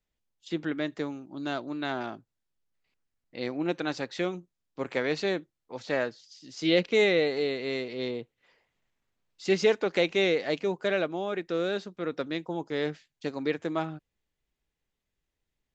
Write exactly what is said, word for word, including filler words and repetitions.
simplemente un, una, una, eh, una transacción, porque a veces, o sea, si, si es que, eh, eh, eh, sí es cierto que hay que, hay que buscar el amor y todo eso, pero también como que es- se convierte más